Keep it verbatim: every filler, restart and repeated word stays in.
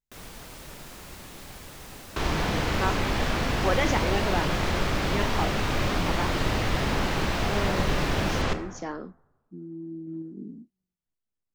好，我在想一个是吧？你要考，好吧？嗯，想一想，嗯。